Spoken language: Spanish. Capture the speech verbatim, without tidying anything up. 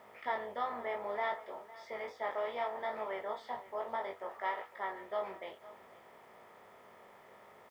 Candombe mulato, se desarrolla una novedosa forma de tocar candombe.